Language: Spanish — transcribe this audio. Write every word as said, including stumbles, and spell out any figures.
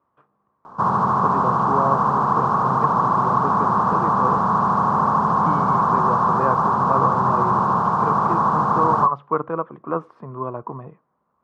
fuerte de la película es sin duda la comedia.